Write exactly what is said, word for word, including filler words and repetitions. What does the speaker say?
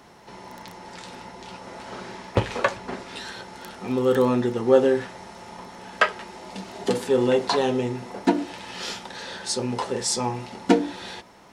I'm a little under the weather. I feel like jamming, so I'm gonna play a song.